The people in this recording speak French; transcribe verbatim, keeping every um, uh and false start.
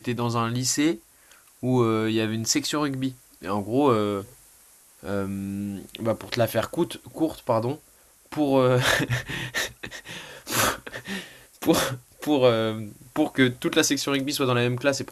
J'étais dans un lycée où il euh, y avait une section rugby. Et en gros, euh, euh, bah pour te la faire courte, courte pardon, pour, euh, pour, pour, euh, pour que toute la section rugby soit dans la même classe et